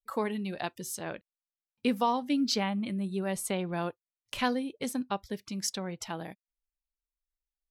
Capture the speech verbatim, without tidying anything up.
record a new episode. Evolving Jen in the U S A wrote, Kelly is an uplifting storyteller.